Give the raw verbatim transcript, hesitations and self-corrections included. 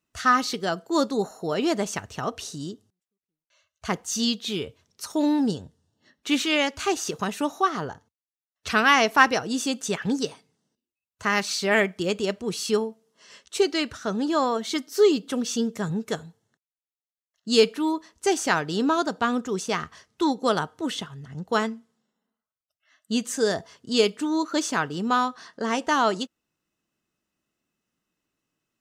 他是个过度活跃的小调皮。他机智聪明，只是太喜欢说话了，常爱发表一些讲演。他时而喋喋不休，却对朋友是最忠心耿耿。野猪在小狸猫的帮助下度过了不少难关。一次，野猪和小狸猫来到一